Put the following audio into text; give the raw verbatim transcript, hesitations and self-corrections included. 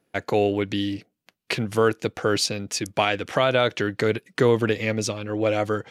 That goal would be convert the person to buy the product or go to, go over to Amazon or whatever.